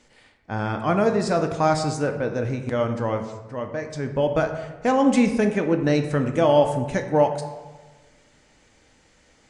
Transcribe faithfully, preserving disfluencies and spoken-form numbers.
Uh, I know there's other classes that that he can go and drive drive back to, Bob, but how long do you think it would need for him to go off and kick rocks